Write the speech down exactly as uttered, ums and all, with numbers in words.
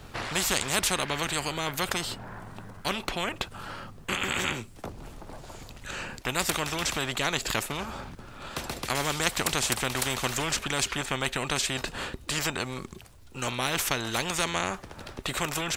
nicht nur ein Headshot, aber wirklich auch immer wirklich on point. Denn das sind Konsolenspieler, die gar nicht treffen. Aber man merkt den Unterschied, wenn du gegen Konsolenspieler spielst, man merkt den Unterschied, die sind im Normalfall langsamer, die Konsolenspieler.